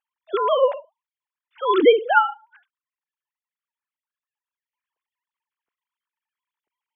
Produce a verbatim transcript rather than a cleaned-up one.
そうでしょ。